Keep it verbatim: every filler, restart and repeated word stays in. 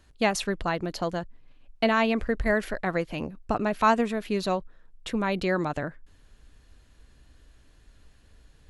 "Yes," replied Matilda, "and I am prepared for everything but my father's refusal to my dear mother."